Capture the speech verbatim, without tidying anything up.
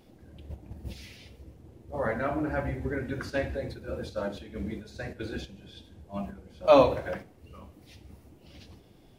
All right, now I'm going to have you, we're going to do the same thing to the other side, so you can be in the same position just on the other side. Oh, okay. So,